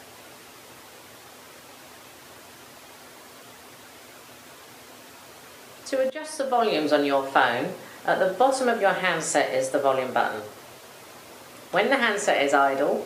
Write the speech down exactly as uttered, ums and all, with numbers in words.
To adjust the volumes on your phone, at the bottom of your handset is the volume button. When the handset is idle,